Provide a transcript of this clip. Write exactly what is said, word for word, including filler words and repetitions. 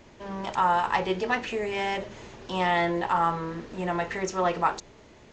uh, I did get my period, and um, you know, my periods were like about